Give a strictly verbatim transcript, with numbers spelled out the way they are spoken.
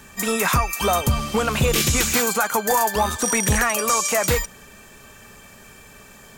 Being your whole flow. When I'm hitting, it feels like a war warm. Stupid behind, look at big.